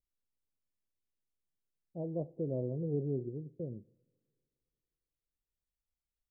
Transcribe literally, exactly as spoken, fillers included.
Allah belalarını veriyor gibi bir şey mi?